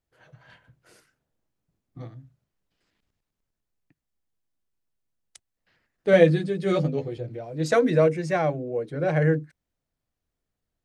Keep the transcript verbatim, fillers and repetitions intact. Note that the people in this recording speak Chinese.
嗯，对，就就就有很多回旋镖。就相比较之下，我觉得还是